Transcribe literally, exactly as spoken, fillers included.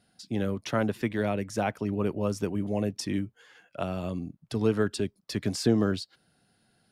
you know, trying to figure out exactly what it was that we wanted to um, deliver to to consumers.